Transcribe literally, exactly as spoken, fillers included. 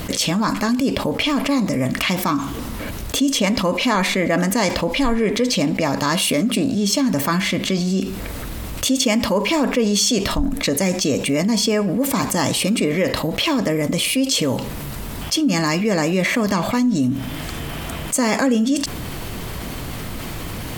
前往当地投票站的人开放。提前投票是人们在投票日之前表达选举意向的方式之一。提前投票这一系统旨在解决那些无法在选举日投票的人的需求，近年来越来越受到欢迎。在二零一九